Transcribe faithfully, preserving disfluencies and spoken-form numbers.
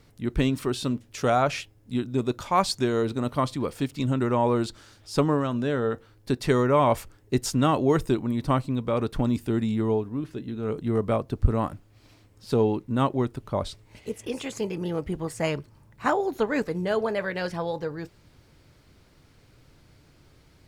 You're paying for some trash. You're, the, the cost there is going to cost you, what, fifteen hundred dollars, somewhere around there to tear it off. It's not worth it when you're talking about a twenty, thirty-year-old roof that you're gonna, you're about to put on. So not worth the cost. It's interesting to me when people say, how old's the roof? And no one ever knows how old the roof